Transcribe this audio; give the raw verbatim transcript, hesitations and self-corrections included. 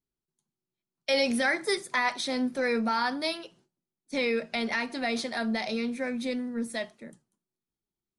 It exerts its action through binding to and activation of the androgen receptor.